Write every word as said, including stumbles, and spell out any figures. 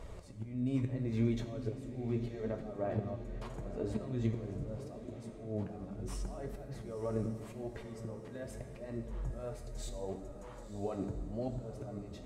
So you need energy recharge, that's all we're caring about right now. As long as you guys burst up, that's all that matters. Cyflex, we are running four piece noblesse, again, burst, so you want more burst damage,